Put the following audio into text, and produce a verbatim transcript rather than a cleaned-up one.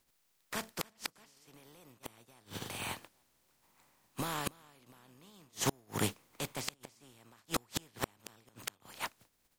Katso, katso, sinne lentää jälleen. Maailma on niin suuri, että sillä siihen mahtuu hirveän paljon taloja.